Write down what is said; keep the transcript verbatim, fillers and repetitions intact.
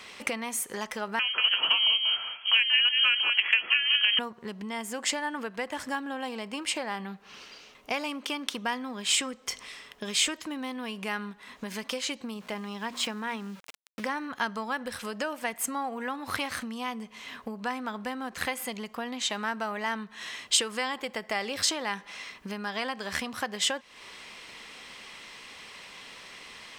להיכנס לקרבה לא לבני הזוג שלנו ובטח גם לא לילדים שלנו. אלא אם כן קיבלנו רשות. רשות ממנו היא גם מבקשת מאיתנו יראת שמיים. גם הבורא בכבודו ובעצמו הוא לא מוכיח מיד, הוא בא עם הרבה מאוד חסד לכל נשמה בעולם שעוברת את התהליך שלה ומראה לה דרכים חדשות.